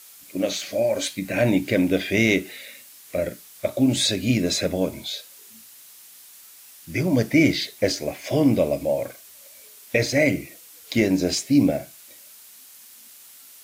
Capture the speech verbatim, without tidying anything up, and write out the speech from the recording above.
un esforç titànic que hem de fer per aconseguir de ser bons. Déu mateix és la font de l'amor. És ell qui ens estima.